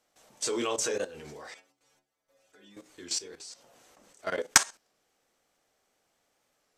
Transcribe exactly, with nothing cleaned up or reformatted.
So we don't say that anymore. Are you? You're serious? All right.